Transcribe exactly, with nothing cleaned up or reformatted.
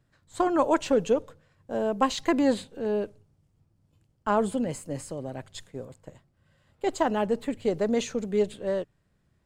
Sonra o çocuk başka bir arzu nesnesi olarak çıkıyor ortaya. Geçenlerde Türkiye'de meşhur bir